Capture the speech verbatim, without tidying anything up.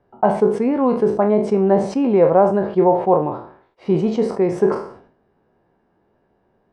ассоциируется с понятием насилия в разных его формах – физическое и сексуальное.